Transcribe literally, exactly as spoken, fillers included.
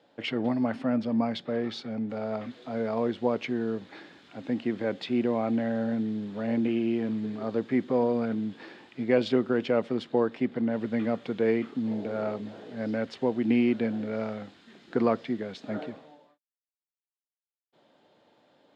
Actually, one of my friends on MySpace, and uh, I always watch your, I think you've had Tito on there and Randy and other people, and you guys do a great job for the sport, keeping everything up to date, and um, and that's what we need, and uh, good luck to you guys. Thank you.